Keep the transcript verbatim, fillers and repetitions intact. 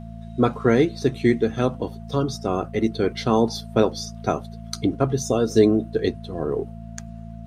McRae secured the help of "Times Star" editor Charles Phelps Taft in publicizing the editorial.